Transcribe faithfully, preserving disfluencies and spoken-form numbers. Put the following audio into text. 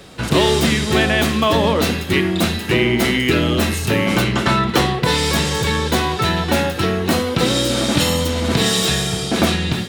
Told you anymore, it would be obscene.